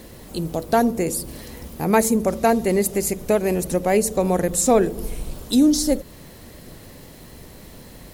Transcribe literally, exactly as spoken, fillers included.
importantes, la más importante en este sector de nuestro país como Repsol, y un sector